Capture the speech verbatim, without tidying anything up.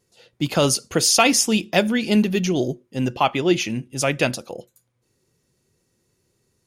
because precisely every individual in the population is identical.